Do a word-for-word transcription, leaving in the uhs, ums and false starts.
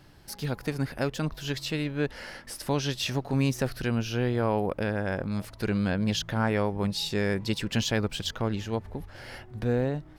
Wszystkich aktywnych Ełczan, którzy chcieliby stworzyć wokół miejsca, w którym żyją, w którym mieszkają, bądź dzieci uczęszczają do przedszkoli, żłobków, by